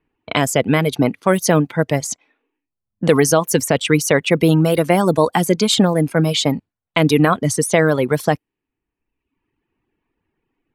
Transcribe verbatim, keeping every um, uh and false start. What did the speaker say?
asset management for its own purpose. The results of such research are being made available as additional information and do not necessarily reflect